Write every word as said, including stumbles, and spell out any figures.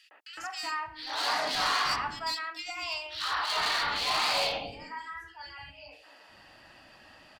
नमस्कार। आपका नाम क्या है? मेरा नाम सोनाली है।